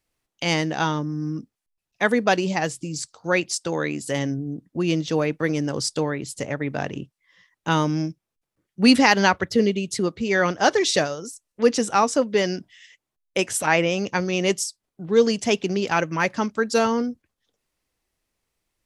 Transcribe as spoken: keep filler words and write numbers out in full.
And um, everybody has these great stories, and we enjoy bringing those stories to everybody. Um, we've had an opportunity to appear on other shows, which has also been exciting. I mean, it's really taken me out of my comfort zone.